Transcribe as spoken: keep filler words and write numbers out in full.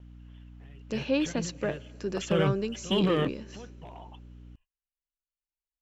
The haze has spread to the surrounding sea areas.